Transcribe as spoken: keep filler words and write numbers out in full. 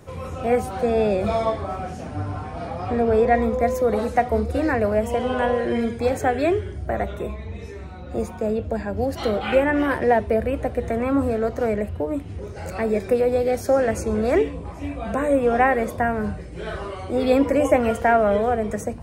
Este, le voy a ir a limpiar su orejita con quina. Le voy a hacer una limpieza bien para que esté ahí pues a gusto. Vieran la, la perrita que tenemos y el otro del Scooby. Ayer que yo llegué sola sin él, va a llorar estaban. Y bien triste han estado ahora. Entonces